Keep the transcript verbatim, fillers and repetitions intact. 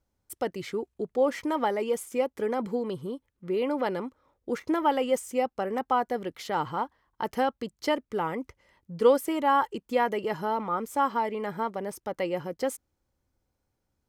वनस्पतिषु उपोष्णवलयस्य तृणभूमिः, वेणुवनम्, उष्णवलयस्य पर्णपातवृक्षाः अथ pitcher plant, द्रोसेरा इत्यादयः मांसाहारिणः वनस्पतयः च स्तः।